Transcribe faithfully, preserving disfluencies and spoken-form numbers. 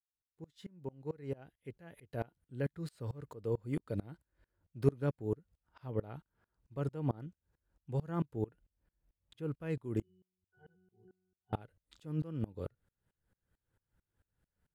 ᱯᱚᱪᱷᱤᱢ ᱵᱚᱝᱜᱚ ᱨᱮᱭᱟᱜ ᱮᱴᱟᱜ ᱮᱴᱟᱜ ᱞᱟᱹᱴᱩ ᱥᱚᱦᱚᱨ ᱠᱚᱫᱚ ᱦᱩᱭᱩᱜ ᱠᱟᱱᱟ ᱫᱩᱨᱜᱟᱯᱩᱨ, ᱦᱟᱣᱲᱟ, ᱵᱚᱨᱫᱷᱚᱢᱟᱱ, ᱵᱚᱦᱚᱨᱚᱢᱯᱩᱨ, ᱡᱚᱞᱯᱟᱭᱜᱩᱲᱤ, ᱠᱷᱚᱲᱚᱜᱽᱯᱩᱨ ᱟᱨ ᱪᱚᱱᱫᱚᱱᱱᱚᱜᱚᱨ ᱾